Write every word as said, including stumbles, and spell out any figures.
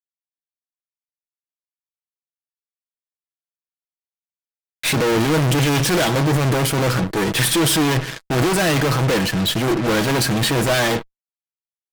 是的，我觉得你就是这两个部分都说得很对，就就是我就在一个很北的城市，就我的这个城市在